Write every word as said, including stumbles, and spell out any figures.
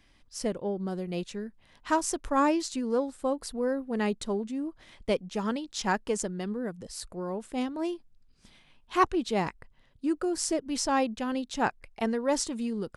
said Old Mother Nature. "How surprised you little folks were when I told you that Johnny Chuck is a member of the Squirrel family. Happy Jack, you go sit beside Johnny Chuck, and the rest of you look